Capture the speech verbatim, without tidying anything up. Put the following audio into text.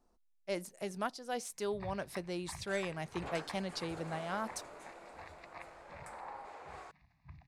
as as much as I still want it for these three, and I think they can achieve, and they are. T-